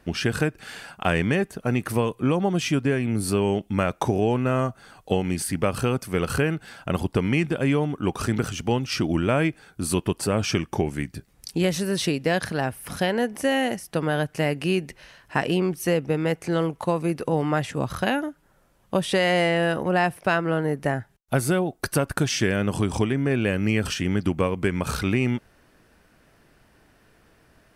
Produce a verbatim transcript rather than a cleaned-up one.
מושכת. האמת, אני כבר לא ממש יודע אם זו מהקורונה או מסיבה אחרת, ולכן אנחנו תמיד היום לוקחים בחשבון שאולי זו תוצאה של קוביד. יש איזושהי דרך להבחן את זה? זאת אומרת, להגיד האם זה באמת לונג קוביד או משהו אחר? או שאולי אף פעם לא נדע? אז זהו, קצת קשה. אנחנו יכולים להניח שאם מדובר במחלים,